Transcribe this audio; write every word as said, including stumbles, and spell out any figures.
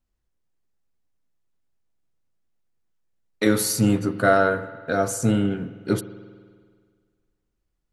Eu sinto, cara, é assim, eu